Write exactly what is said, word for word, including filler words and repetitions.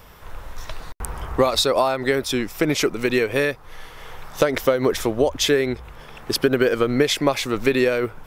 Right, so I am going to finish up the video here. Thank you very much for watching. It's been a bit of a mishmash of a video.